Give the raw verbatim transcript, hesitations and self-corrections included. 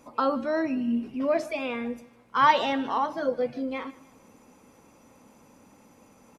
over your sands. I am also looking at